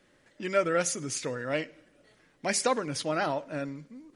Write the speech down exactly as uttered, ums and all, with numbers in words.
You know the rest of the story, right? My stubbornness won out, and